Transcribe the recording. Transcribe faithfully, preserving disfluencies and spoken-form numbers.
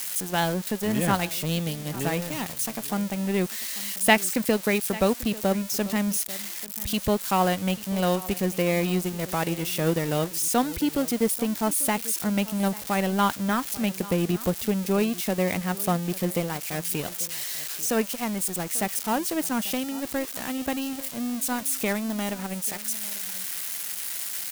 as well, because it's yeah. not like shaming. It's yeah. like, yeah, it's like a fun thing to do. Sex can feel great for both people. Sometimes people call it making love because they're using their body to show their love. Some people do this thing called sex or making love quite a lot, not to make a baby, but to enjoy each other and have fun because they like how it feels. So again, this is like sex positive. It's not shaming the per- anybody, and it's not scaring them out of having sex.